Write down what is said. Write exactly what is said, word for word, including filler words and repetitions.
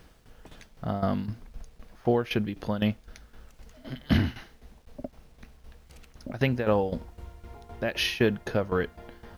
Um, four should be plenty. I think that'll that should cover it.